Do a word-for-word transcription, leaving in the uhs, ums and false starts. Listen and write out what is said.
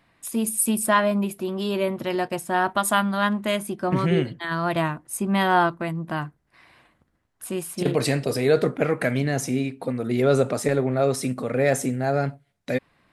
sí, sí saben distinguir entre lo que estaba pasando antes y cómo viven Ujú. ahora. Sí me he dado cuenta. Sí, cien sí. por ciento. O sea, ir a otro perro camina así cuando le llevas a pasear a algún lado sin correa, sin nada.